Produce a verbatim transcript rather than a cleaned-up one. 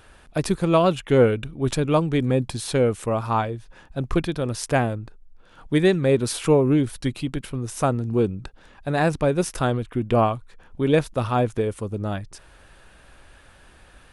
I took a large gourd, which had long been meant to serve for a hive, and put it on a stand. We then made a straw roof to keep it from the sun and wind, and as by this time it grew dark, we left the hive there for the night.